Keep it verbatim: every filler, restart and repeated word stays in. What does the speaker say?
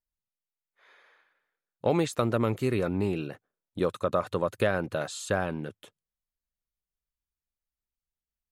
Omistan tämän kirjan niille, jotka tahtovat kääntää säännöt